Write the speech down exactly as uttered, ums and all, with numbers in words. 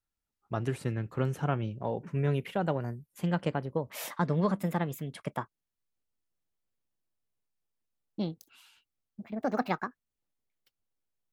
만들 수 있는 그런 사람이 어, 분명히 필요하다고 난 생각해가지고 아 농구 같은 사람이 있으면 좋겠다. 응. 그리고 또 누가 필요할까?